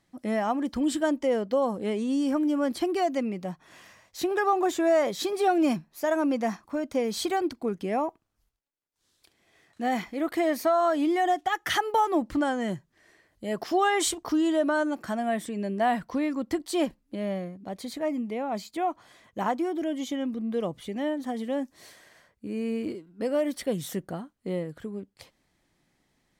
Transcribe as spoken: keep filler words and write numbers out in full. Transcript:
예, 아무리 동시간대여도 예, 이 형님은 챙겨야 됩니다. 싱글벙글쇼의 신지 형님 사랑합니다. 코요태의 시련 듣고 올게요. 네, 이렇게 해서 일 년에 딱 한 번 오픈하는 예, 구월 십구일에만 가능할 수 있는 날 구일구 특집 예, 마칠 시간인데요. 아시죠? 라디오 들어주시는 분들 없이는 사실은 이 메가헤르츠가 있을까? 예, 그리고